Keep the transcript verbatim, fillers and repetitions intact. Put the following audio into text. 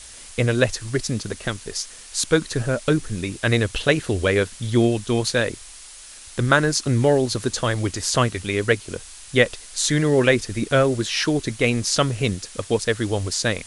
in a letter written to the Countess, spoke to her openly and in a playful way of your daughter. The manners and morals of the time were decidedly irregular, yet sooner or later the Earl was sure to gain some hint of what everyone was saying.